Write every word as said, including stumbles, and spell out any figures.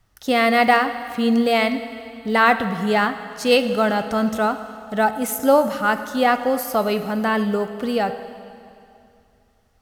Canada, Finland, Latvia, check गणतन्त्र र स्लोभाकियाको सबैभन्दा लोकप्रिय